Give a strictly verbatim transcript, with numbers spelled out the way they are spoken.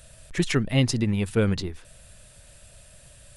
Tristram answered in the affirmative.